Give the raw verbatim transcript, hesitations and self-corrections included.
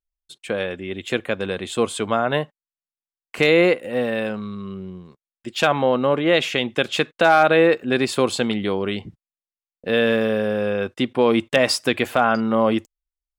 cioè di ricerca delle risorse umane, che ehm, diciamo non riesce a intercettare le risorse migliori, eh, tipo i test che fanno, i